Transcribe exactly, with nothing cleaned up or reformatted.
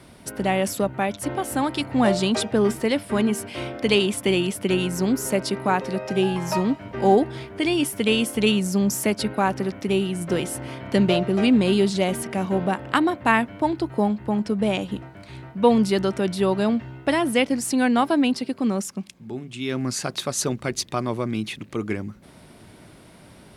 Mostrar a sua participação aqui com a gente pelos telefones três três três um, sete quatro três um ou três três três um, sete quatro três dois. Também pelo e-mail jessica arroba amapar ponto com ponto br. Bom dia, doutor Diogo. É um prazer ter o senhor novamente aqui conosco. Bom dia, é uma satisfação participar novamente do programa.